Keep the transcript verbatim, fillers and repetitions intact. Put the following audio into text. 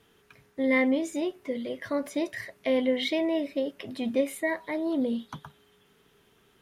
La musique de l'écran titre est le générique du dessin animé.